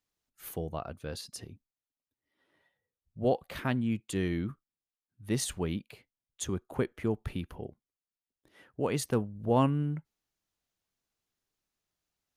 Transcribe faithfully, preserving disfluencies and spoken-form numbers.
for that adversity? What can you do this week to equip your people? What is the one